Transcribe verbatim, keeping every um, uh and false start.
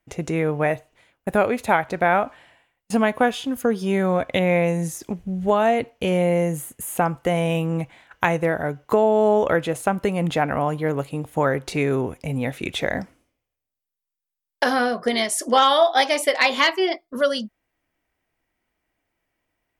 to do with, with what we've talked about. So my question for you is, what is something, either a goal or just something in general, you're looking forward to in your future? Oh, goodness. Well, like I said, I haven't really